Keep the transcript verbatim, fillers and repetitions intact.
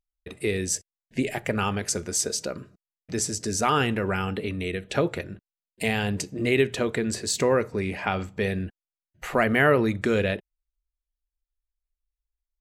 is the economics of the system. This is designed around a native token, and native tokens historically have been primarily good at